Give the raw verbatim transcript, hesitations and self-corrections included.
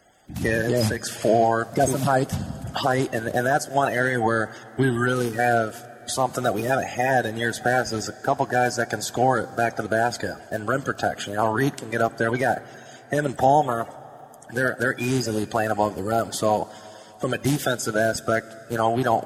kid, yeah. six foot four. Got some height. Height, and, and that's one area where we really have something that we haven't had in years past. There's a couple guys that can score it back to the basket and rim protection. You know, Reed can get up there. We got him and Palmer. They're they're easily playing above the rim. So from a defensive aspect, you know, we don't